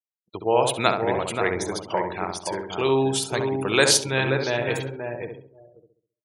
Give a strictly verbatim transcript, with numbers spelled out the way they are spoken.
the Wasp, and that pretty much brings this podcast to a close. Thank you for listening. Uh, if